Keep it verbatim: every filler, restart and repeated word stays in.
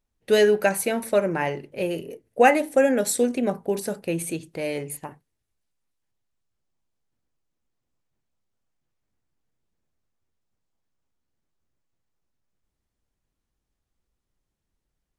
Tu educación formal. Eh, ¿cuáles fueron los últimos cursos que hiciste, Elsa?